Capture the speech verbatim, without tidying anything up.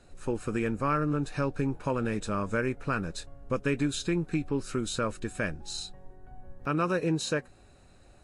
full for the environment, helping pollinate our very planet, but they do sting people through self-defense. Another insect